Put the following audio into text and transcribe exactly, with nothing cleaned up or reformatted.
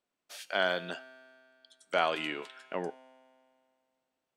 N value, and we're